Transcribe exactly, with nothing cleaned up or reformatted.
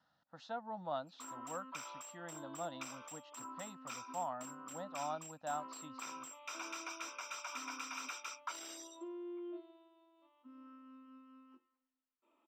For several months, the work of securing the money with which to pay for the farm went on without ceasing.